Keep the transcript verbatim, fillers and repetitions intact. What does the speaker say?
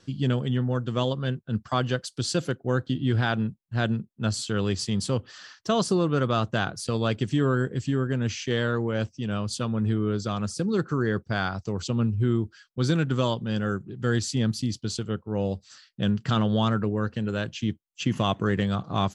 you know, in your more development and project specific work, you, you hadn't hadn't necessarily seen. So tell us a little bit about that. So like if you were if you were going to share with, you know, someone who is on a similar career path or someone who was in a development or very C M C specific role and kind of wanted to work into that chief chief operating off